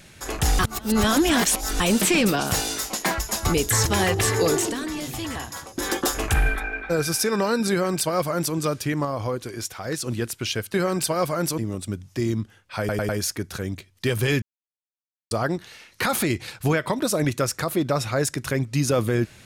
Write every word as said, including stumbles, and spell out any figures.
Namias, ein Thema. Mit Swald und Daniel Finger. Es ist zehn Uhr neun, Sie hören zwei auf eins, unser Thema heute ist heiß und jetzt beschäftigt. Wir hören zwei auf eins und nehmen wir uns mit dem Heißgetränk der Welt. Sagen, Kaffee. Woher kommt es eigentlich, dass Kaffee das Heißgetränk dieser Welt